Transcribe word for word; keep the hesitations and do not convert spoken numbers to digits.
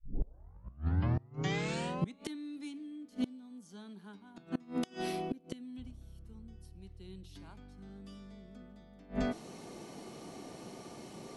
Mit dem Wind in unseren Haaren, mit dem Licht und mit den Schatten.